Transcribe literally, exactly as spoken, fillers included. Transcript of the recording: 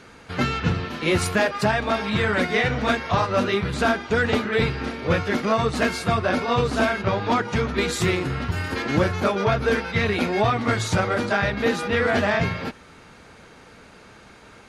It's that time of year again when all the leaves are turning green. Winter clothes and snow that blows are no more to be seen. With the weather getting warmer, summertime is near at hand.